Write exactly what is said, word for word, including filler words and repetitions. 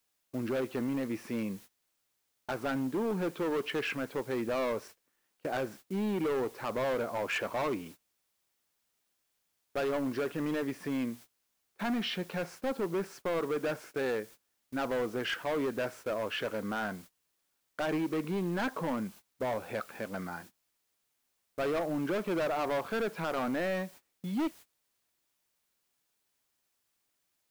اونجایی که می نویسین از اندوه تو و چشم تو پیداست که از ایل و تبار عاشقایی. و یا اونجا که می نویسین تن شکستت و بسپار به دست نوازش های دست عاشق من، غریبگی نکن با حق حق من. و یا اونجا که در اواخر ترانه یک